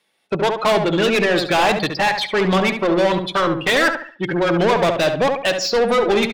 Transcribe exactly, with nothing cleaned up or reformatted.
the book called The Millionaire's Guide to Tax-Free Money for Long-Term Care. You can learn more about that book at silver leaf